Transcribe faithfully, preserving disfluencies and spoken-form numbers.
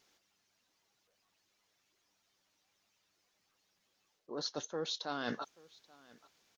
It was the first time.